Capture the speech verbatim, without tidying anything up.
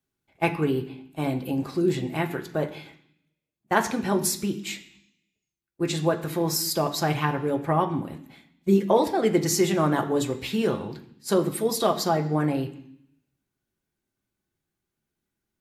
equity and inclusion efforts. But that's compelled speech, which is what the full stop site had a real problem with. The ultimately, the decision on that was repealed. So the full stop site won a